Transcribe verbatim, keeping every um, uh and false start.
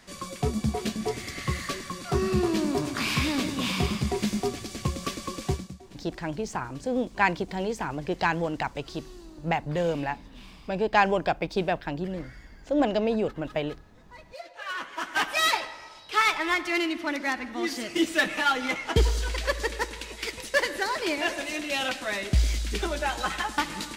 คิดครั้งที่สามซึ่งการคิดครั้งที่สามมันคือการวนกลับไปคิดแบบเดิมแล้วมันคือการวนกลับไปคิดแบบครั้งที่หนึ่งซึ่งมันก็ไม่หยุดมันไปCut! I'm not doing any pornographic bullshit. He said hell yeah. That's on here. That's an Indiana phrase. Do it with that laugh.